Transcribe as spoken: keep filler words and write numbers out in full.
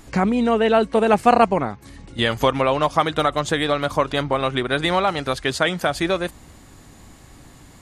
camino del Alto de la Farrapona. Y en Fórmula uno, Hamilton ha conseguido el mejor tiempo en los libres de Imola, mientras que Sainz ha sido de